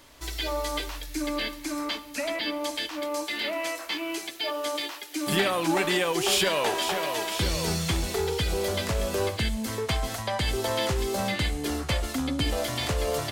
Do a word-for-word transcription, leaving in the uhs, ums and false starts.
Yell Radio Show.